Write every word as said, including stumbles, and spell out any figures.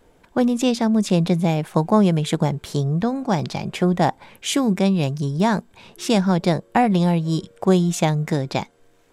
为您介绍目前正在佛光园美术馆屏东馆展出的树跟人一样谢浩正二零二一归乡个展。